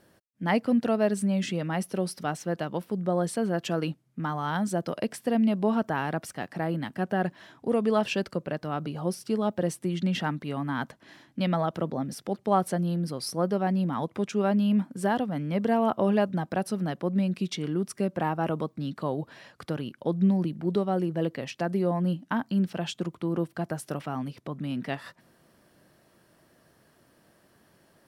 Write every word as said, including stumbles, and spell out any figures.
Najkontroverznejšie majstrovstvá sveta vo futbale sa začali. Malá, za to extrémne bohatá arabská krajina Katar urobila všetko preto, aby hostila prestížny šampionát. Nemala problém s podplácaním, so sledovaním a odpočúvaním, zároveň nebrala ohľad na pracovné podmienky či ľudské práva robotníkov, ktorí od nuly budovali veľké štadióny a infraštruktúru v katastrofálnych podmienkach.